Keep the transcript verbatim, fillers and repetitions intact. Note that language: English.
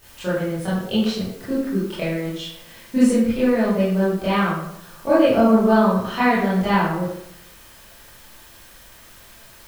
driven in some ancient cuckoo carriage, whose imperial they load down, or they overwhelm hired Landau with